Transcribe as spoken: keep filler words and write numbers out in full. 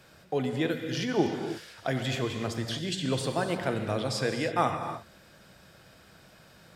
Olivier Giroud. A już dzisiaj o osiemnastej trzydzieści losowanie kalendarza Serie A.